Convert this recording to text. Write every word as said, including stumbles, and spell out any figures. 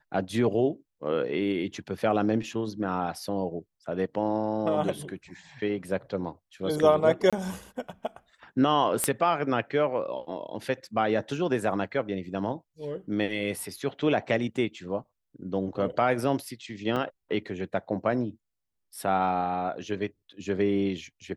à dix euros euh, et, et tu peux faire la même chose, mais à cent euros. Ça dépend de Ah, ce que tu fais exactement. Tu vois ce les que je veux dire? arnaqueurs. Non, c'est pas arnaqueur. En, en fait, bah, il y a toujours des arnaqueurs, bien évidemment, Ouais, mais c'est surtout la qualité, tu vois. Donc, euh, ouais, par exemple, si tu viens et que je t'accompagne, ça, je vais, je vais, je vais